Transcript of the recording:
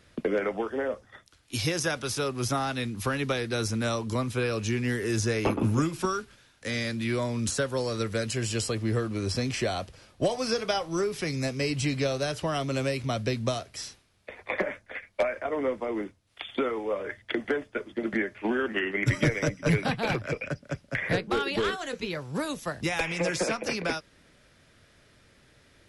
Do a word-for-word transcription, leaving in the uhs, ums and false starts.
it ended up working out. His episode was on, and for anybody that doesn't know, Glenn Fidel Junior is a roofer, and you own several other ventures, just like we heard with the Sink Shop. What was it about roofing that made you go, that's where I'm going to make my big bucks? I, I don't know if I was so uh, convinced that was going to be a career move in the beginning. Because, like, Mommy, but, but, I want to be a roofer. Yeah, I mean, there's something about